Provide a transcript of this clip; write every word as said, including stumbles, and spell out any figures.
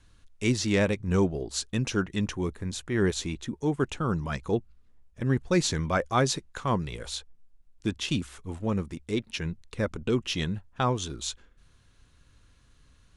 Asiatic nobles entered into a conspiracy to overturn Michael and replace him by Isaac Comnenus, the chief of one of the ancient Cappadocian houses.